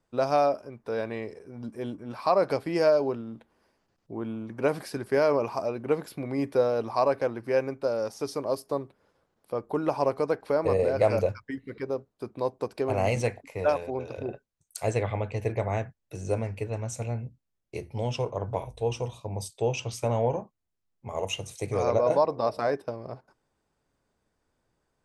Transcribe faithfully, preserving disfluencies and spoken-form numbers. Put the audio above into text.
لها انت يعني ال- ال- الحركة فيها وال والجرافيكس اللي فيها الح- الجرافيكس مميتة، الحركة اللي فيها ان انت اساسا اصلا، فكل حركاتك فاهم آه، هتلاقيها خ- جامده. خفيفة كده بتتنطط كده انا من عايزك سقف وانت آه، فوق. عايزك يا محمد كده ترجع معايا بالزمن كده مثلا اتناشر اربعتاشر خمستاشر سنه ورا، ما اعرفش هتفتكر ولا هبقى لا. برضه ساعتها.